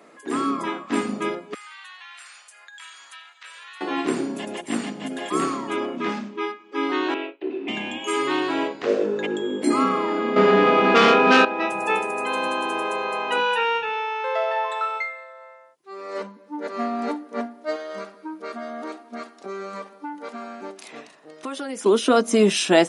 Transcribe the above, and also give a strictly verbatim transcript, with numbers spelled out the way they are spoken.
Poštovani slušalci,